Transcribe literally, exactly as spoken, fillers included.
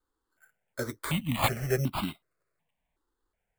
Avec qui il se lie d'amitié.